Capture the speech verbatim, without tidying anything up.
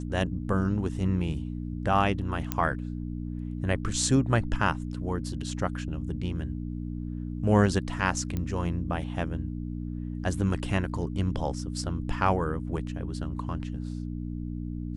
that burned within me died in my heart, and I pursued my path towards the destruction of the demon, more as a task enjoined by heaven, as the mechanical impulse of some power of which I was unconscious.